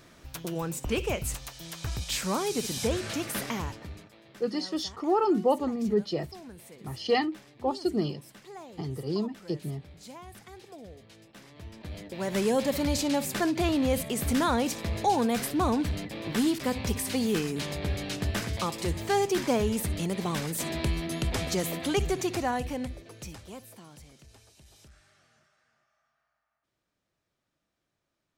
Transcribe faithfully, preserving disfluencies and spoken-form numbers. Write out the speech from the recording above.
wants tickets? Try the TodayTix app. Het is versquorrend boppen in budget, maar Sjen kost het niet. En dreamen ik niet. Whether your definition of spontaneous is tonight or next month, we've got tics for you. Up to thirty days in advance. Just click the ticket icon to get started.